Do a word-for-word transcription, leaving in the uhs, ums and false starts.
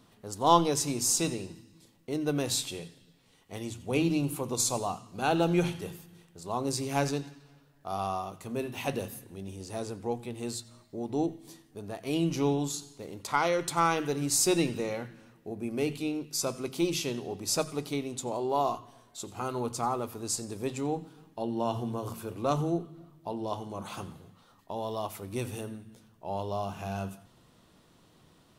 As long as he is sitting in the masjid and he's waiting for the salah, ma lam yuhdith, as long as he hasn't uh, committed hadath, meaning he hasn't broken his wudu, then the angels, the entire time that he's sitting there, will be making supplication, will be supplicating to Allah subhanahu wa ta'ala for this individual. Allahumma ghafir lahu, Allahumma arhamhu. Oh Allah, forgive him. Oh Allah, have